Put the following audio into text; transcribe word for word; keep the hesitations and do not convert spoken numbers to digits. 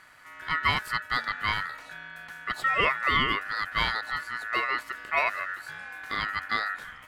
And lots of big advantages. It's one way of the advantages as well as the problems in the dish.